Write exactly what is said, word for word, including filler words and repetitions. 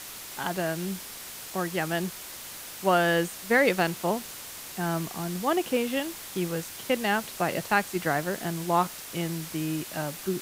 Aden or Yemen was very eventful. Um, on one occasion, he was kidnapped by a taxi driver and locked in the uh, boot